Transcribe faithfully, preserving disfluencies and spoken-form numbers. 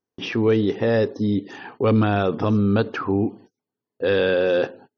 شويهات وما ضمته